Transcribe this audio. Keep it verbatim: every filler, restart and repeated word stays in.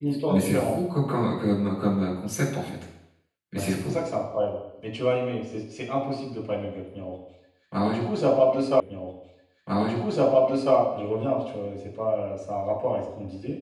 Une histoire Mais c'est différente. fou co comme comme comme, heu, concept, en fait. Mais Bah, c'est c'est pour fou. ça que c'est incroyable. Mais tu vas aimer, c'est c'est impossible de pas aimer Black Mirror. Ah Et ouais? du coup, ça parle de ça, Black Mirror. Ah Et ouais? du coup, ça parle de ça. Je reviens, tu vois, c'est pas, ça a un rapport avec ce qu'on disait.